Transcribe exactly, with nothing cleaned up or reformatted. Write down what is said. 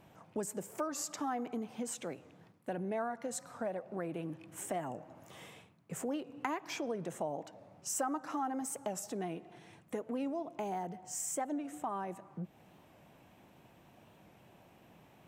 was the first time in history that America's credit rating fell. If we actually default, some economists estimate that we will add seventy-five